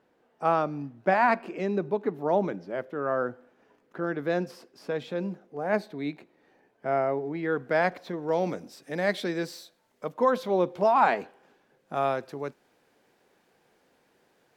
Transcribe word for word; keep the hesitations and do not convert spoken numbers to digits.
Um, back in the book of Romans, after our current events session last week, uh, we are back to Romans. And actually this, of course, will apply uh, to what